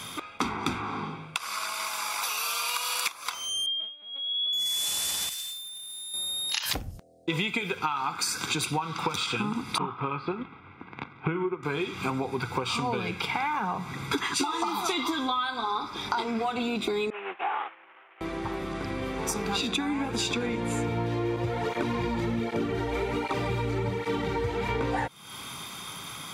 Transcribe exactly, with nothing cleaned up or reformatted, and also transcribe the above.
If you could ask just one question to a person, who would it be and what would the question Holy be? Holy cow. Mine is to Delilah, and what are you dreaming about? Sometimes she's dreaming about the streets.